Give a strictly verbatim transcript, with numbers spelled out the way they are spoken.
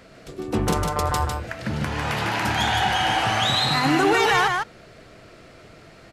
And the winner